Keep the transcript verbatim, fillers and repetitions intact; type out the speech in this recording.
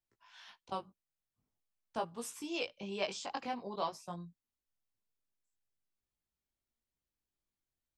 طب طب بصي، هي الشقة كام أوضة أصلا؟